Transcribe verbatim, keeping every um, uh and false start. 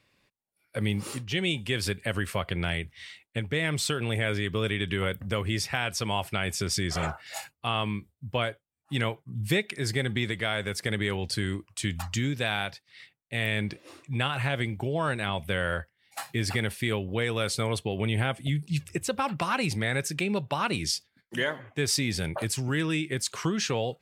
I mean, Jimmy gives it every fucking night, and Bam certainly has the ability to do it, though he's had some off nights this season. Um, but, you know, Vic is going to be the guy that's going to be able to to do that, and not having Goran out there is going to feel way less noticeable when you have you, you. It's about bodies, man. It's a game of bodies. Yeah. This season, it's really it's crucial